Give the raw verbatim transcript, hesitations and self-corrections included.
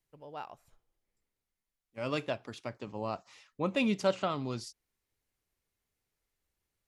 wealth. Yeah, I like that perspective a lot. One thing you touched on was